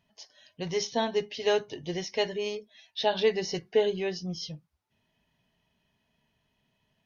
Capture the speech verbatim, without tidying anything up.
le destin des pilotes de l'escadrille chargée de cette périlleuse mission.